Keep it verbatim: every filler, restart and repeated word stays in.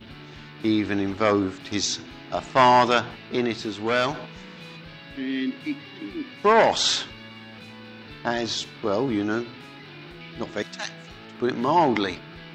He even involved his uh, father in it as well. And it came across as, well, you know, not very tactful, to put it mildly.